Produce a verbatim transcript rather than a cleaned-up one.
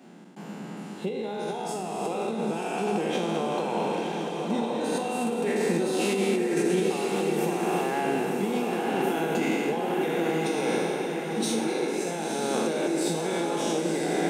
Hey guys, what's up? Welcome back to Pressure dot com. The oldest person in the tech industry is the Artify, and being an fanatic, want to get into it. It's really sad that it's not enough showing yet.